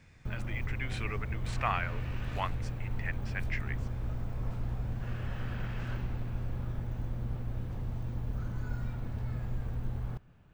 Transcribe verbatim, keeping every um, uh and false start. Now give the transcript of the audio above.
as the introducer of a new style once in ten centuries.